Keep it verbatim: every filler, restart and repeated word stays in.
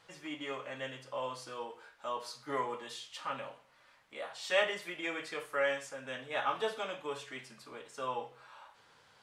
this video, and then it also helps grow this channel. Yeah, share this video with your friends, and then yeah, I'm just gonna go straight into it. So